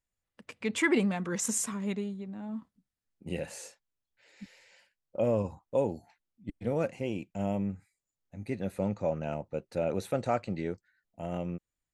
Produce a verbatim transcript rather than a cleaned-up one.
a contributing member of society, you know? Yes. Oh, oh, you know what? Hey, um, I'm getting a phone call now, but uh, it was fun talking to you. Um,